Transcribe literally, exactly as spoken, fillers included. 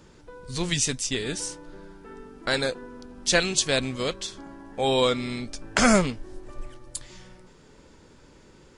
so wie es jetzt hier ist, eine Challenge werden wird. Und